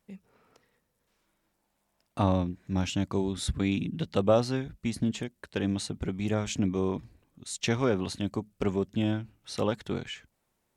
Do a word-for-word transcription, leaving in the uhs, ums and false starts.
A máš nějakou svoji databázi písniček, kterými se probíráš, nebo z čeho je vlastně jako prvotně selektuješ?